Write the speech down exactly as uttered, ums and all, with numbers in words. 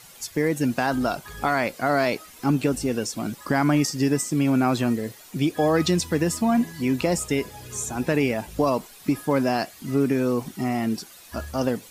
Spirits and bad luck. Alright, alright. I'm guilty of this one. Grandma used to do this to me when I was younger. The origins for this one, you guessed it, Santeria. Well, before that, voodoo and uh, other